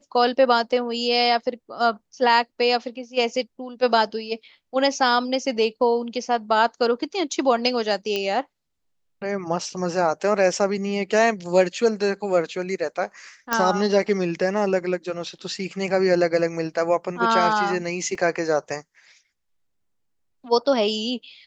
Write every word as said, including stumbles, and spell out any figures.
Call पे बातें हुई है या फिर स्लैक पे या फिर किसी ऐसे टूल पे बात हुई है, उन्हें सामने से देखो, उनके साथ बात करो, कितनी अच्छी बॉन्डिंग हो जाती है यार। अरे मस्त मजे आते हैं। और ऐसा भी नहीं है, क्या है, वर्चुअल देखो वर्चुअल ही रहता है। हाँ। सामने जाके मिलते हैं ना अलग अलग जनों से, तो सीखने का भी अलग अलग मिलता है। वो अपन को चार चीजें हाँ, नहीं सिखा के जाते हैं। वो तो है ही।